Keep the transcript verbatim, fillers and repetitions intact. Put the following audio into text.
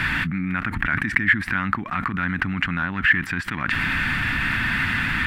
na takú praktickejšiu stránku, ako dajme tomu čo najlepšie cestovať.